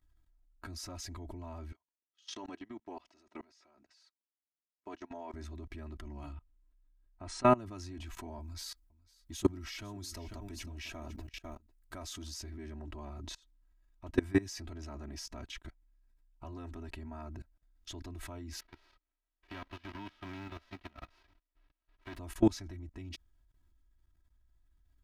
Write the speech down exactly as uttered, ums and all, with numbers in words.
Cansaço incalculável, soma de mil portas atravessadas, pó de móveis rodopiando pelo ar. A sala é vazia de formas, e sobre o chão está o tapete manchado, caços de cerveja amontoados, a T V sintonizada na estática, a lâmpada queimada, soltando faíscas, fiapos de luz sumindo assim que nascem, feito a força intermitente